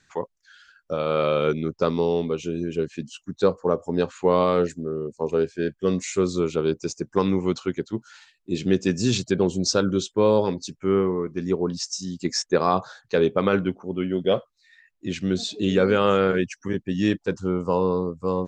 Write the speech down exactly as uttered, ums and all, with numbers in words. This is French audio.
fois. Euh, notamment, bah, j'ai- j'avais fait du scooter pour la première fois. Je me, enfin, j'avais fait plein de choses. J'avais testé plein de nouveaux trucs et tout. Et je m'étais dit, j'étais dans une salle de sport, un petit peu euh, délire holistique, et cetera, qui avait pas mal de cours de yoga. Et je me suis- et il y avait un, et tu pouvais payer peut-être vingt vingt